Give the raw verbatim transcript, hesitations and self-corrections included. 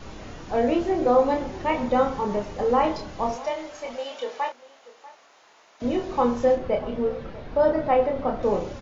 A recent government crackdown on the elite ostensibly to fight new concerns that it would further tighten control.